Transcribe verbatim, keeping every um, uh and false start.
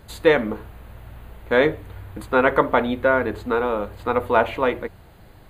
stem. Okay? It's not a campanita and it's not a it's not a flashlight. Like